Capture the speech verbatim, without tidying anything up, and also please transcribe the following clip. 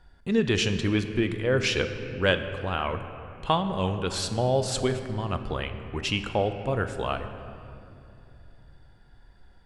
In addition to his big airship, Red Cloud, Tom owned a small, swift monoplane, which he called Butterfly.